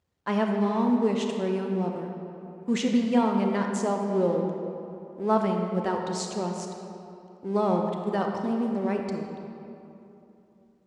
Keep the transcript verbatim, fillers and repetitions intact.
I have long wished for a young lover, who should be young and not self-willed, loving without distrust, loved without claiming the right to it.